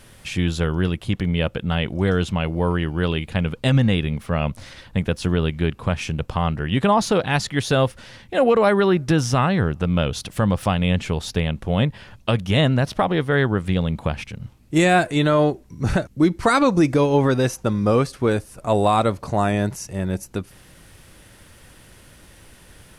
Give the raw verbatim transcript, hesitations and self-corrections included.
issues are really keeping me up at night? Where is my worry really kind of emanating from? I think that's a really good question to ponder. You can also ask yourself, you know, what do I really desire the most from a financial standpoint? Again, that's probably a very revealing question. Yeah, you know, we probably go over this the most with a lot of clients, and it's the